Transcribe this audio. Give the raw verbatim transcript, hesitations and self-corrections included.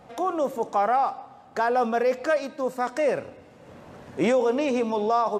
kunu fuqara, kalau mereka itu fakir, yughnihimullahu